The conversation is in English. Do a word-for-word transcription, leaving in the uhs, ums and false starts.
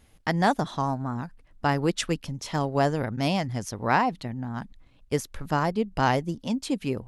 Another hallmark by which we can tell whether a man has arrived or not is provided by the interview.